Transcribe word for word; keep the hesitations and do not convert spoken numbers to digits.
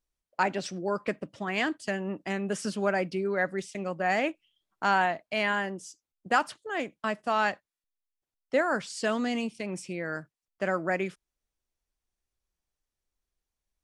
I just work at the plant, and, and this is what I do every single day. Uh, and that's when I, I thought, there are so many things here that are ready for